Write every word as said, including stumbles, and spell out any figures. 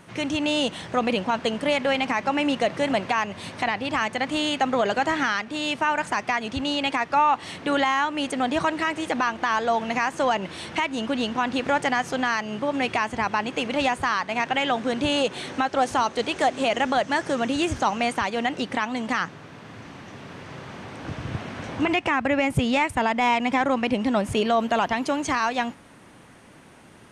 ขึ้นที่นี่รวมไปถึงความตึงเครียดด้วยนะคะก็ไม่มีเกิดขึ้นเหมือนกันขณะที่ทางเจ้าหน้าที่ตำรวจแล้วก็ทหารที่เฝ้ารักษาการอยู่ที่นี่นะคะก็ดูแล้วมีจำนวนที่ค่อนข้างที่จะบางตาลงนะคะส่วนแพทย์หญิงคุณหญิงพรทิพย์โรจนสุนันท์ผู้อำนวยการสถาบันนิติวิทยาศาสตร์นะคะก็ได้ลงพื้นที่มาตรวจสอบจุดที่เกิดเหตุระเบิดเมื่อคืนวันที่ยี่สิบสองเมษายนนั้นอีกครั้งหนึ่งค่ะบรรยากาศบริเวณสี่แยกสารแดงนะคะรวมไปถึงถนนสีลมตลอดทั้งช่วงเช้ายัง